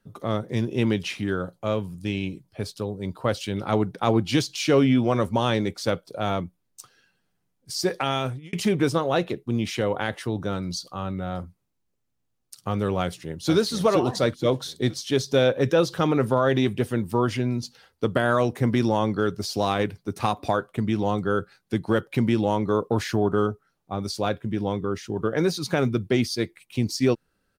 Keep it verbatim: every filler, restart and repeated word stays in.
uh, an image here of the pistol in question. I would I would just show you one of mine, except um, uh, YouTube does not like it when you show actual guns on uh, on their live stream. So this is what it looks like, folks. It's just uh, it does come in a variety of different versions. The barrel can be longer, the slide, the top part can be longer, the grip can be longer or shorter. Uh, the slide can be longer or shorter. And this is kind of the basic concealed